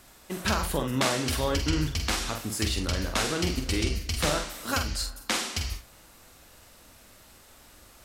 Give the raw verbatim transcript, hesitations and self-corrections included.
Ein paar von meinen Freunden hatten sich in eine alberne Idee verrannt.